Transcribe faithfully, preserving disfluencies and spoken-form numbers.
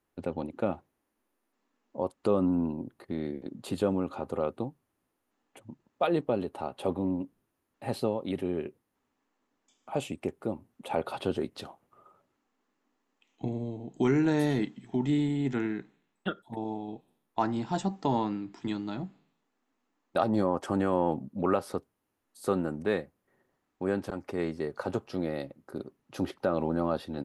그러다 보니까 어떤 그 지점을 가더라도 좀 빨리빨리 다 적응해서 일을 할 수 있게끔 잘 갖춰져 있죠. 어, 원래 요리를 어, 많이 하셨던 분이었나요? 아니요, 전혀 몰랐었었는데 우연찮게 이제 가족 중에 그 중식당을 운영하시는